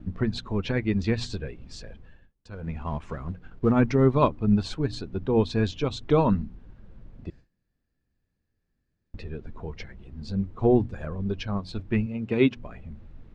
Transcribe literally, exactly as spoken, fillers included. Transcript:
Prince Korchagin's yesterday," he said, turning half round, "when I drove up and the Swiss at the door says, 'Just gone.'" At the Korchagins and called there on the chance of being engaged by him.